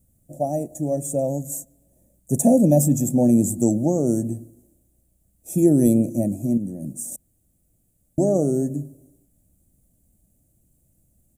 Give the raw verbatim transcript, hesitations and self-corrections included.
apply it to ourselves. The title of the message this morning is The Word, Hearing and Hindrance. Word